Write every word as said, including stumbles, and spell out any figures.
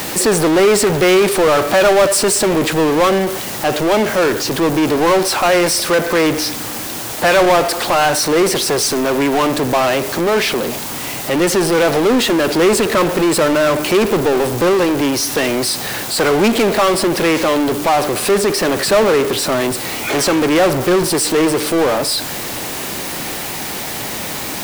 This is the laser bay for our petawatt system, which will run at one hertz. It will be the world's highest rep rate petawatt class laser system that we want to buy commercially. And this is a revolution that laser companies are now capable of building these things so that we can concentrate on the plasma physics and accelerator science, and somebody else builds this laser for us.